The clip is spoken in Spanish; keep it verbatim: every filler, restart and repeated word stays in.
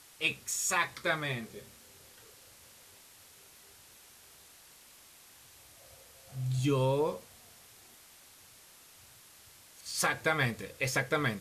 Exactamente. Yo... Exactamente, exactamente.